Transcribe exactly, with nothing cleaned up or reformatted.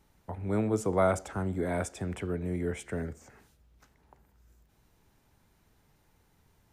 When was the last time you asked him to renew your strength?